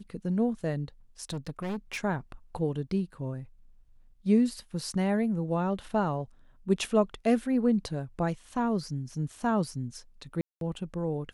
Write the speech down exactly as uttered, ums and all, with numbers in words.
At the north end stood the great trap called a decoy, used for snaring the wild fowl which flocked every winter by thousands and thousands to Greenwater Broad.